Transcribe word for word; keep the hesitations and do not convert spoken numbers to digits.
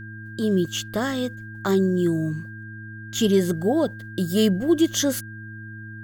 и мечтает о нем. Через год ей будет шестнадцать.